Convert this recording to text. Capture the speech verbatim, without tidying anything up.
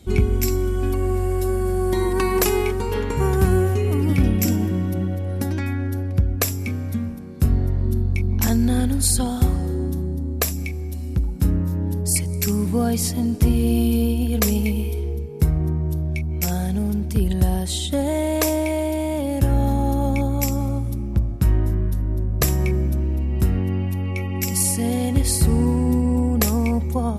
Anna, non so se tu vuoi sentirmi, ma non ti lascerò. E se nessuno può